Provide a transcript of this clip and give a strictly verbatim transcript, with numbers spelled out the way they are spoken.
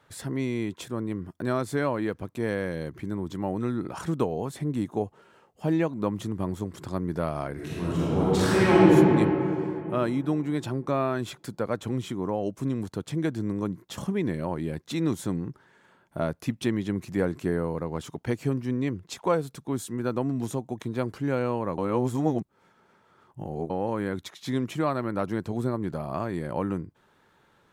삼이칠오님 안녕하세요. 예, 밖에 비는 오지만 오늘 하루도 생기 있고 활력 넘치는 방송 부탁합니다. 이렇게 보내주시고 아, 이동 중에 잠깐씩 듣다가 정식으로 오프닝부터 챙겨 듣는 건 처음이네요. 예, 찐 웃음 아, 딥재미 좀 기대할게요 라고 하시고 백현주님 치과에서 듣고 있습니다. 너무 무섭고 긴장 풀려요 라고 여기서 어, 어, 예, 지금 치료 안 하면 나중에 더 고생합니다. 예, 얼른